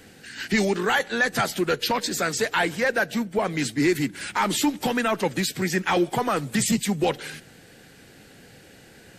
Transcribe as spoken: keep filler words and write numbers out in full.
He would write letters to the churches and say, I hear that you are misbehaving. I'm soon coming out of this prison. I will come and visit you, but